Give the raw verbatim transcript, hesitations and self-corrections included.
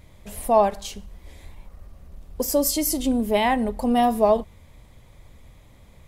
forte. O solstício de inverno, como é a volta